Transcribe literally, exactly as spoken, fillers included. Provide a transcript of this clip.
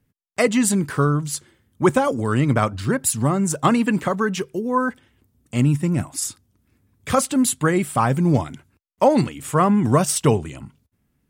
Edges and curves, without worrying about drips, runs, uneven coverage, or anything else. Custom Spray five in one. Only from Rust-Oleum.